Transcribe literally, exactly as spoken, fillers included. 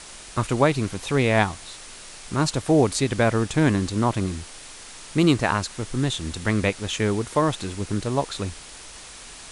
After waiting for three hours, Master Ford set about a return into Nottingham, meaning to ask for permission to bring back the Sherwood foresters with him to Locksley.